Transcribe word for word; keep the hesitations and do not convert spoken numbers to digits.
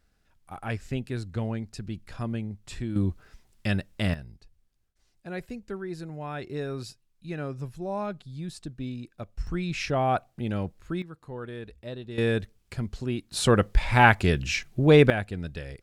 I think is going to be coming to an end. And I think the reason why is, you know, the vlog used to be a pre-shot, you know, pre-recorded, edited, complete sort of package way back in the day.